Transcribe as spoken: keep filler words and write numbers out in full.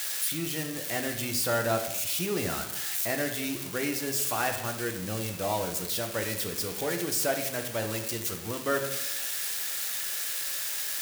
Fusion energy startup Helion Energy raises five hundred million dollars. Let's jump right into it. So according to a study conducted by LinkedIn for Bloomberg,